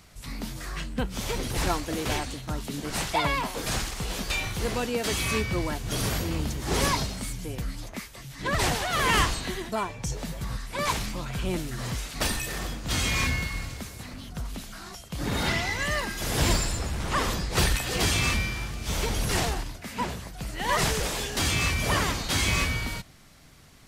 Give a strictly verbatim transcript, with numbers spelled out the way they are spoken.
I can't believe I have to fight in this form. The body of a super weapon created by spear. But for him.